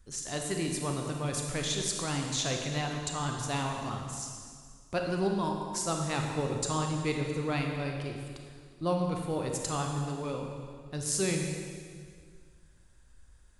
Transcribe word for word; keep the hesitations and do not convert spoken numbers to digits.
as it is one of the most precious grains shaken out of time's hourglass. But little Monk somehow caught a tiny bit of the rainbow gift, long before its time in the world, and soon